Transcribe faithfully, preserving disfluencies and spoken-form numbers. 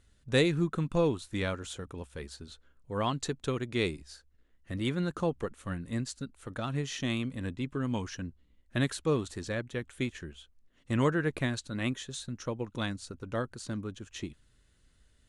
They who composed the outer circle of faces were on tiptoe to gaze, and even the culprit for an instant forgot his shame in a deeper emotion and exposed his abject features, in order to cast an anxious and troubled glance at the dark assemblage of chief.